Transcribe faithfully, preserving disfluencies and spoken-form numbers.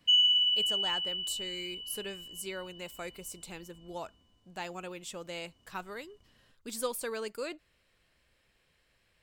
it's allowed them to sort of zero in their focus in terms of what they want to ensure they're covering, which is also really good.